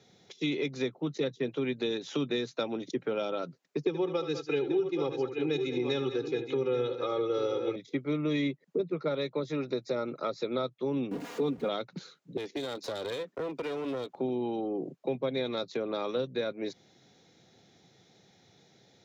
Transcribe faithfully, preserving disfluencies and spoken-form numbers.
și execuția centurii de sud-est a municipiului Arad. Este vorba despre ultima porțiune din inelul de centură al municipiului, pentru care Consiliul Județean a semnat un contract de finanțare împreună cu Compania Națională de Administrație